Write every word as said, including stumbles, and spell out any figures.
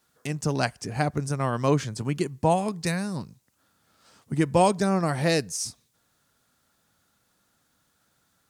intellect. It happens in our emotions. And we get bogged down. We get bogged down in our heads.